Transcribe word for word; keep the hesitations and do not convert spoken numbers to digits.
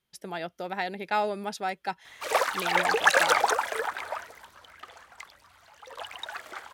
sitten majoittua vähän jonnekin kauemmas vaikka. Niin, tota,